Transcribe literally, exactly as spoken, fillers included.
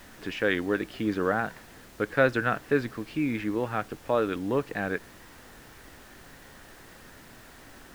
to show you where the keys are at. Because they're not physical keys, you will have to probably look at it